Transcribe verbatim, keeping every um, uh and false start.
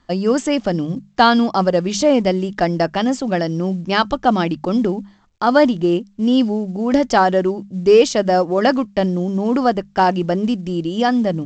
ಯೋಸೇಫನು ತಾನು ಅವರ ವಿಷಯದಲ್ಲಿ ಕಂಡ ಕನಸುಗಳನ್ನು ಜ್ಞಾಪಕಮಾಡಿಕೊಂಡು ಅವರಿಗೆ, ನೀವು ಗೂಢಚಾರರು ದೇಶದ ಒಳಗುಟ್ಟನ್ನು ನೋಡುವದಕ್ಕಾಗಿ ಬಂದಿದ್ದೀರಿ ಅಂದನು.